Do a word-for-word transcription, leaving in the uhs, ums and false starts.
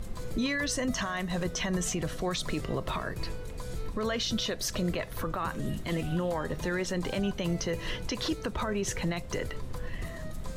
Years and time have a tendency to force people apart. Relationships can get forgotten and ignored if there isn't anything to, to keep the parties connected.